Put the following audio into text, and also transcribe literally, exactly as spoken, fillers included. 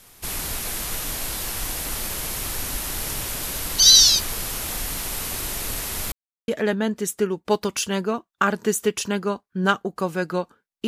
Elementy stylu potocznego, artystycznego, naukowego